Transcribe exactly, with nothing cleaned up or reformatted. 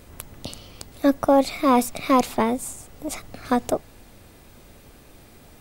Akkor hárfázhatok.